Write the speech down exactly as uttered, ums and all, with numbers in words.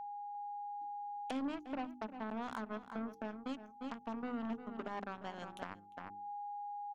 Hemos traspasado a Boston Celtics a cambio de una futura ronda de draft.